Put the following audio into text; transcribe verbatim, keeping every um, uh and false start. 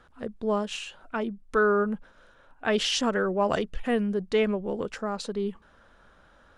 I blush, I burn, I shudder while I pen the damnable atrocity.